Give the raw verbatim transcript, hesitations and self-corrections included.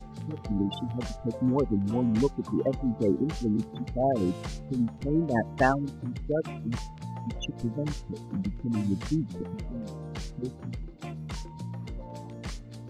Certainly, she had to take more than one look at the everyday influence inside to retain that balance and judgment which should prevent her from becoming the dupe of her person.